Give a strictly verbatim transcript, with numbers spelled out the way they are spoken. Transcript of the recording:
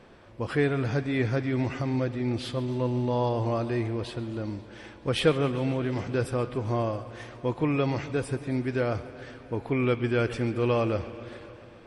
وخير الهدي هدي محمد صلى الله عليه وسلم وشر الأمور محدثاتها وكل محدثة بدعة وكل بدعة ضلالة